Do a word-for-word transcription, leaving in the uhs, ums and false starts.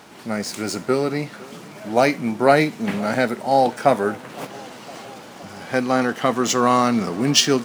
Nice visibility, light and bright, and I have it all covered. The headliner covers are on, the windshield